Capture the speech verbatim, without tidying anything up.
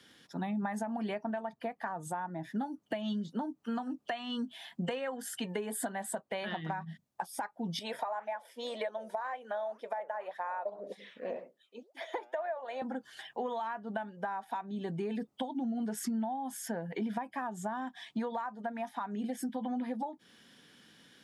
Né? Mas a mulher, quando ela quer casar, minha filha, não tem, não, não tem Deus que desça nessa terra é. para sacudir e falar, minha filha, não vai não, que vai dar errado. É. Então eu lembro o lado da, da família dele, todo mundo assim, nossa, ele vai casar, e o lado da minha família, assim, todo mundo revoltado.